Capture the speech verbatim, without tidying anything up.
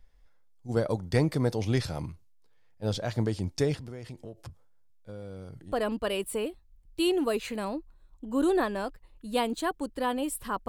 hoe wij ook denken met ons lichaam. En dat is eigenlijk een beetje een tegenbeweging op... Uh, परंपरेचे तीन वैष्णव गुरु नानक यांच्या पुत्राने स्थापन